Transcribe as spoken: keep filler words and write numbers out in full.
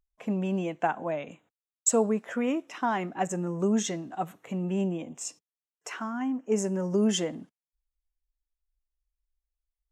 convenient that way. So we create time as an illusion of convenience. Time is an illusion.